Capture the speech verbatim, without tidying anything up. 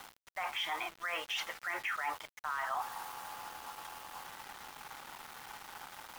Section enraged the French rank and file.